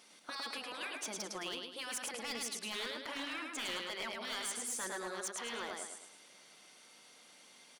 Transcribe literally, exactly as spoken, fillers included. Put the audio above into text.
Looking more attentively, he was convinced beyond the power of doubt that it was his son-in-law's palace.